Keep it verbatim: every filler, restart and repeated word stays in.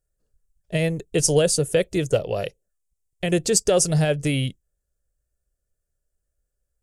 And it's less effective that way. And it just doesn't have the